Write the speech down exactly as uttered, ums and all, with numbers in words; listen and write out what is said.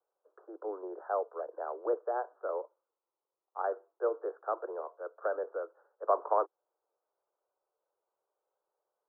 people need help right now with that. So I've built this company off the premise of if I'm constantly